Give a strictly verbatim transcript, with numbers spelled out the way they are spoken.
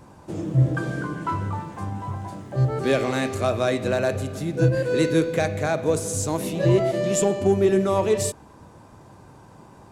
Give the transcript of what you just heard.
Berlin travaille de la latitude, les deux cacas bossent sans filet, ils ont paumé le nord et le sud.